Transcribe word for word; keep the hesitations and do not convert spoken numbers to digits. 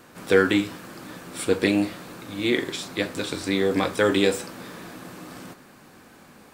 thirty flipping years. Yep, this is the year of my thirtieth